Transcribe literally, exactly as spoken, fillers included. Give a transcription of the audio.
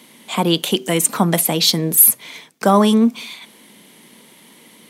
How do you keep those conversations going?